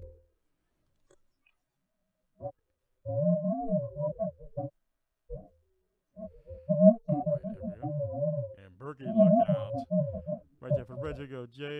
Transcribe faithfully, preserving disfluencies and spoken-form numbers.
And Berkey look out. Right there for Red to go. Jay.